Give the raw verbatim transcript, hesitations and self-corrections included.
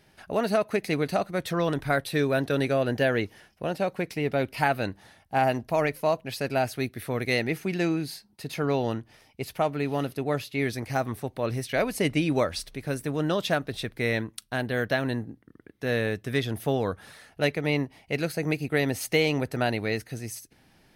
I want to talk quickly, we'll talk about Tyrone in part two and Donegal and Derry. I want to talk quickly about Cavan. And Pádraig Faulkner said last week before the game, if we lose to Tyrone, it's probably one of the worst years in Cavan football history. I would say the worst, because they won no championship game and they're down in the Division four. Like, I mean, it looks like Mickey Graham is staying with them anyways, because he's